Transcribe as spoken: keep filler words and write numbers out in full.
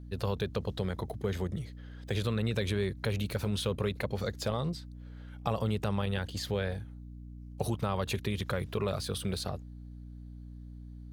je toho ty to potom jako kupuješ od nich. Takže to není tak, že by každý kafe musel projít Cup of Excellence, ale oni tam mají nějaký svoje ochutnávače, kteří říkají, tohle je asi osmdesát